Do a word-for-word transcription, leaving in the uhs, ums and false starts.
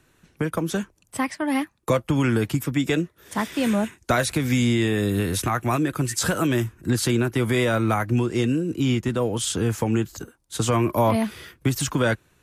Velkommen til. Tak skal du have. Godt, du vil kigge forbi igen. Tak, fordi jeg måtte. Dig skal vi øh, snakke meget mere koncentreret med lidt senere. Det er jo ved at lage mod enden i dette års øh, Formel et-sæson, og ja. Hvis det skulle være